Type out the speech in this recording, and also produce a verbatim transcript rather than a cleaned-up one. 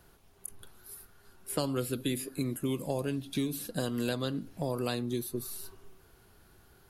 Some recipes include orange juice and lemon or lime juices.